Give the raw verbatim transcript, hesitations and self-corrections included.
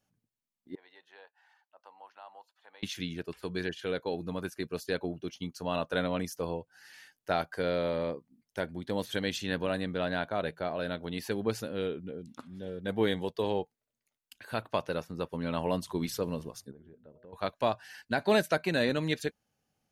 je vidět, že na tom možná moc přemýšlí, že to, co by řešil jako automaticky prostě jako útočník, co má natrénovaný z toho, tak, tak buď to moc přemýšlí, nebo na něm byla nějaká deka, ale jinak oni se vůbec ne, ne, nebojím od toho Chakpa, teda jsem zapomněl na holandskou výslovnost vlastně, takže toho Chakpa. Nakonec taky ne, jenom mě překvapilo,